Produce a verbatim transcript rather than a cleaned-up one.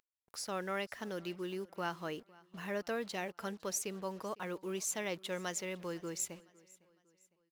স্বৰ্ণৰেখা নদী বুলিও কোৱা হয়, ভাৰতৰ ঝাৰখণ্ড, পশ্চিম বংগ আৰু উৰিষ্যা ৰাজ্যৰ মাজেৰে বৈ গৈছে।